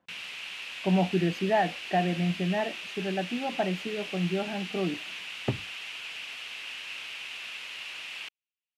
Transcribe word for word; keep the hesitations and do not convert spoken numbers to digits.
Como curiosidad, cabe mencionar su relativo parecido con Johan Cruyff.